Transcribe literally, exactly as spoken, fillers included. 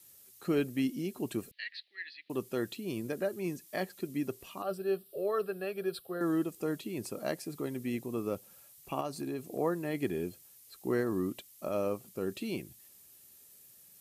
could be equal to, if x squared is equal to thirteen, that, that means x could be the positive or the negative square root of thirteen. So x is going to be equal to the positive or negative square root of thirteen.